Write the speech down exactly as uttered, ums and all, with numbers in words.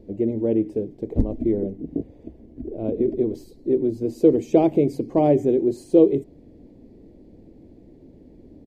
getting ready to, to come up here, and uh, it, it was it was this sort of shocking surprise that it was so. It,